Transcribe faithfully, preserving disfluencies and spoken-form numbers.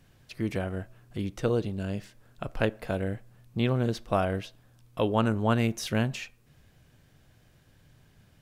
screwdriver, a utility knife, a pipe cutter, needle nose pliers, a one and one eighths wrench,